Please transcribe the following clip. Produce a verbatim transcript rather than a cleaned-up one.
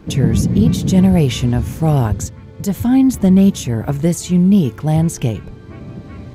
Each generation of frogs defines the nature of this unique landscape.